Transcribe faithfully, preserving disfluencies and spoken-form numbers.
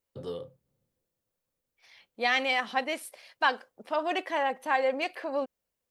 Yani Hades bak favori karakterlerim ya Kıvıl